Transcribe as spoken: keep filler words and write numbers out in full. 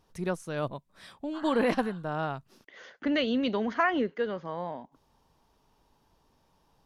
드렸어요. 홍보를 해야 된다. 근데 이미 너무 사랑이 느껴져서